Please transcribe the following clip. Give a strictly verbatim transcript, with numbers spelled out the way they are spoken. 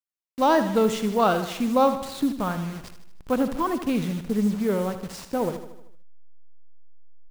Lithe though she was, she loved supineness, but upon occasion could endure like a stoic.